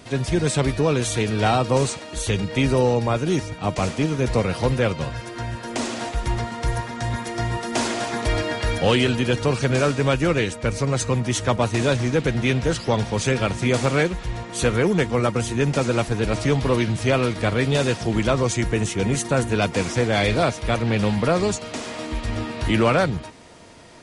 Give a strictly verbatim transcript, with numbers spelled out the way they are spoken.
Atenciones habituales en la A dos, sentido Madrid, a partir de Torrejón de Ardoz. Hoy el director general de Mayores, Personas con Discapacidad y Dependientes, Juan José García Ferrer, se reúne con la presidenta de la Federación Provincial Alcarreña de Jubilados y Pensionistas de la Tercera Edad, Carmen Hombrados, y lo harán